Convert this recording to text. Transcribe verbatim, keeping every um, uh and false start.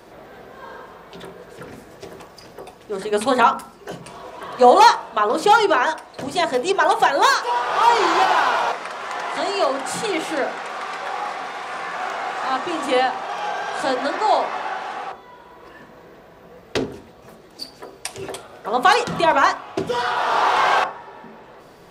又是一个错抢，有了，马龙削一板，弧线很低，马龙反了，哎呀，很有气势啊，并且很能够。马龙发力，第二板，